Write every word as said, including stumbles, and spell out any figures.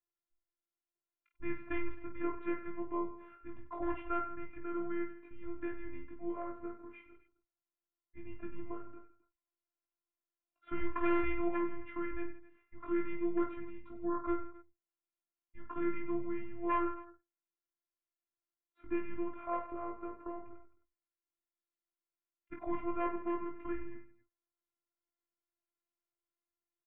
These things to be objective about. If the coach not making it away to you, then you need to go ask that question. You need to demand that. So you clearly know how you training. You clearly know what you need to work on. You clearly know where you are. So then you don't have to have that problem. The coach won't have a problem playing you.